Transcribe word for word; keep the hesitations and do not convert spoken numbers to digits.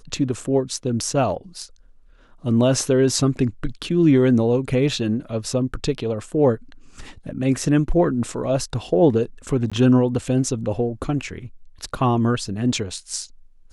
to the forts themselves, unless there is something peculiar in the location of some particular fort that makes it important for us to hold it for the general defense of the whole country, its commerce and interests.